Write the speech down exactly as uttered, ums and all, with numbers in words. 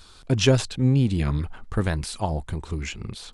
A just medium prevents all conclusions.